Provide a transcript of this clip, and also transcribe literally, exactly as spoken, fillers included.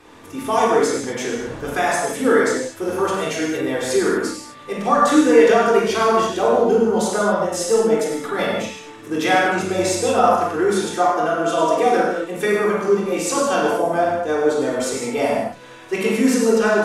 The five racing picture, The Fast and Furious, for the first entry in their series. In part two, they adopted a childish double numeral spelling that still makes me cringe. For the Japanese-based spin-off, the producers dropped the numbers altogether in favor of including a subtitle format that was never seen again. The confusingly titled